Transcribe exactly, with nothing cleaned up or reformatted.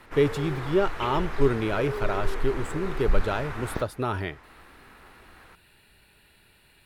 پیچیدگیاں عام قرنیائی خراش کے اصول کے بجائے مستثنیٰ ہیں۔